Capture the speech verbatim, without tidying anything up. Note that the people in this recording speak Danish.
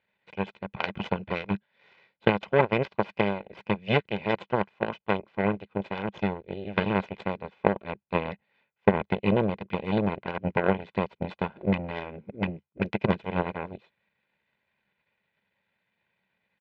plads til at pege på Søren Pape. Så jeg tror, at Venstre skal, skal virkelig have et stort forspring foran de konservative i valgresultatet, for at, uh, for at det ender med, at det bliver Ellemann, der er den borgerlige statsminister. Men, uh, men, men det kan man selvfølgelig ikke afvise.